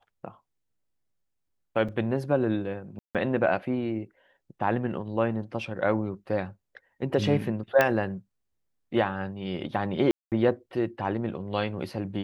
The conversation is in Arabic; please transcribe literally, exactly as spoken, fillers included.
صح. طيب بالنسبة لل بما إن بقى في التعليم الأونلاين انتشر أوي وبتاع، أنت شايف إمم. إنه فعلًا يعني يعني إيه إيجابيات التعليم الأونلاين وإيه سلبياته؟